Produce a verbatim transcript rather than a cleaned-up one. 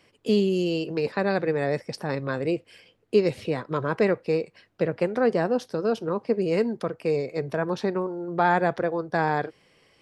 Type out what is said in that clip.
Y mi hija era la primera vez que estaba en Madrid y decía: "Mamá, pero qué pero qué enrollados todos, ¿no? Qué bien", porque entramos en un bar a preguntar